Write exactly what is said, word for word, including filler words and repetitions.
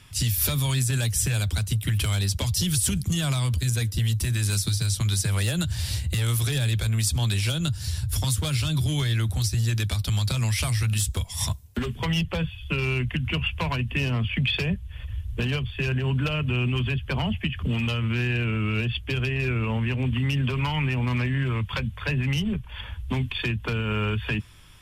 favoriser l'accès à la pratique culturelle et sportive, soutenir la reprise d'activité des associations de Sévrienne et œuvrer à l'épanouissement des jeunes. François Gingros est le conseiller départemental en charge du sport. Le premier pass euh, culture sport a été un succès. D'ailleurs, c'est allé au-delà de nos espérances, puisqu'on avait euh, espéré euh, environ dix mille demandes et on en a eu euh, près de treize mille. Donc, c'est, euh, ça a été